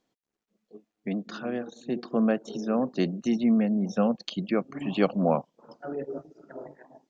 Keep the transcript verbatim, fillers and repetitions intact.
Une traversée traumatisante et déshumanisante qui dure plusieurs mois.